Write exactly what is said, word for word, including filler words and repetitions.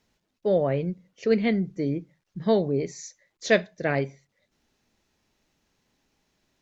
boen, llwynhendy, Mhowys, trefdraeth.